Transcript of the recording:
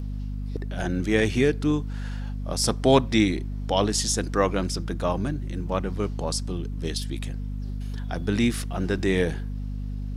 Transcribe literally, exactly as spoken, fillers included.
And we are here to uh, support the policies and programs of the government in whatever possible ways we can. I believe under their